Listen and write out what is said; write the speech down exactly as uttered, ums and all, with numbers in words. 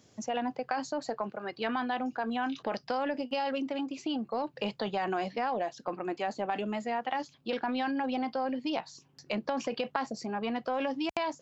en este caso se comprometió a mandar un camión por todo lo que queda del veinte veinticinco. Esto ya no es de ahora, se comprometió hace varios meses atrás y el camión no viene todos los días. Entonces, ¿qué pasa? Si no viene todos los días,